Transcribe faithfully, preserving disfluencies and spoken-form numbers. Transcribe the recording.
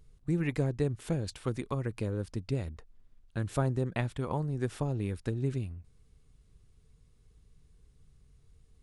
We regard them first for the oracle of the dead, and find them after only the folly of the living.